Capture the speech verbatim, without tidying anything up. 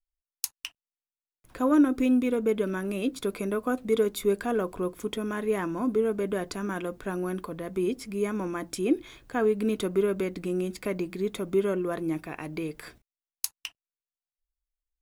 Kawuono piny biro bedo mang'ich to kendo koth biro chwe ka lokruok futo mar yamo biro bedo atamalo prang'wen kod abich gi yamo matin ka wigni to biro bet gi ng'ich ka digri to biro lwar nyaka adek.